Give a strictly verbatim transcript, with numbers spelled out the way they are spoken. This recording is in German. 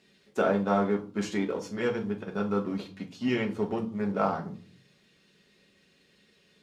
Diese Einlage besteht aus mehreren miteinander durch Pikieren verbundenen Lagen.